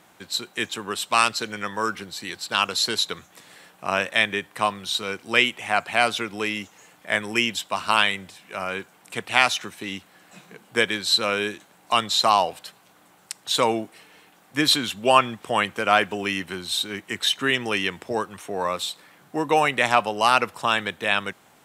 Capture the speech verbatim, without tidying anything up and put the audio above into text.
It's, it's a response in an emergency. It's not a system. Uh, and it comes uh, late, haphazardly, and leaves behind uh, catastrophe that is uh, unsolved. So this is one point that I believe is uh, extremely important for us. We're going to have a lot of climate damage.